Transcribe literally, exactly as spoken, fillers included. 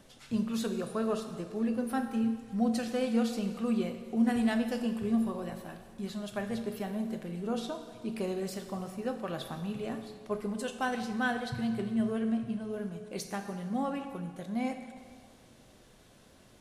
incluso videojuegos de público infantil, muchos de ellos se incluye una dinámica que incluye un juego de azar. Y eso nos parece especialmente peligroso y que debe de ser conocido por las familias, porque muchos padres y madres creen que el niño duerme y no duerme. Está con el móvil, con internet.